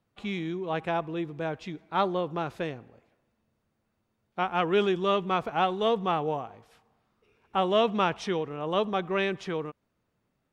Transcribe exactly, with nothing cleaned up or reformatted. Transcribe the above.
you like I believe about you. I love my family. I, I really love my I love my wife. I love my children. I love my grandchildren.